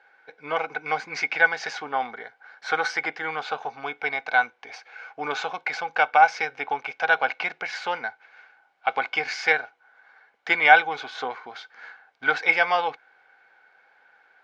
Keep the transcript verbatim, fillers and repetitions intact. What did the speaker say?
No, no, ni siquiera me sé su nombre. Solo sé que tiene unos ojos muy penetrantes. Unos ojos que son capaces de conquistar a cualquier persona, a cualquier ser. Tiene algo en sus ojos. Los he llamado